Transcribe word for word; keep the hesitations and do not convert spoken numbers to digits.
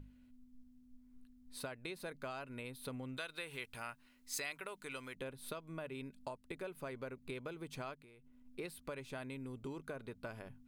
ਸਾਡੀ ਸਰਕਾਰ ਨੇ ਸਮੁੰਦਰ ਦੇ ਹੇਠਾਂ ਸੈਂਕੜੋਂ kilometre submarine optical fibre cable ਵਿਛਾ ਕੇ ਇਸ ਪਰੇਸ਼ਾਨੀ ਨੂੰ ਦੂਰ ਕਰ ਦਿੱਤਾ ਹੈ।